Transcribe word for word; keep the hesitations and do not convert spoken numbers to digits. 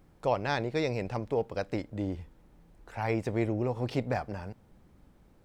ก่อนหน้านี้ก็ยังเห็นทำตัวปกติดีใครจะไปรู้หรอกเขาคิดแบบนั้น